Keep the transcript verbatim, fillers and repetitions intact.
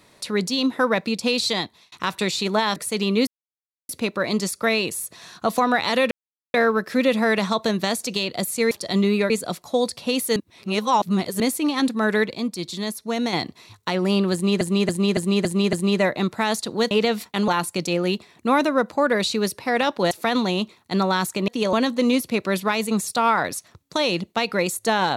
to redeem her reputation after she left City newspaper in disgrace. A former editor recruited her to help investigate a series of New York of cold cases involving missing and murdered Indigenous women. Eileen was neither, neither, neither, neither, neither, neither impressed with Native and Alaska Daily, nor the reporter she was paired up with, Friendly, an Alaska Native, one of the newspaper's rising stars, played by Grace Dove.